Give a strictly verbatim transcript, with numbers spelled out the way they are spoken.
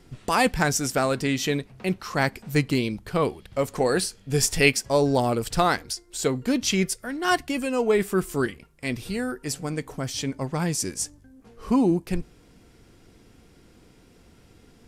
bypass this validation, and crack the game code. Of course, this takes a lot of times, so good cheats are not given away for free. And here is when the question arises: who can